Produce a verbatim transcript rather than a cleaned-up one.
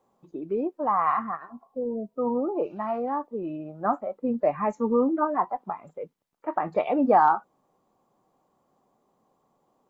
Chị biết là hả, xu xu hướng hiện nay á, thì nó sẽ thiên về hai xu hướng, đó là các bạn sẽ các bạn trẻ bây giờ